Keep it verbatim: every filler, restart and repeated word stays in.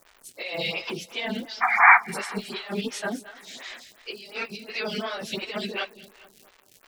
eh, cristianos, entonces ir a misa, y yo digo, no, definitivamente no.